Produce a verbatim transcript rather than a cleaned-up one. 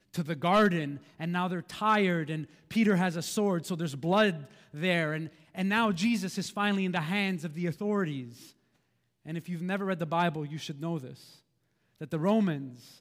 to the garden, and now they're tired, and Peter has a sword, so there's blood there, and, and now Jesus is finally in the hands of the authorities. And if you've never read the Bible, you should know this, that the Romans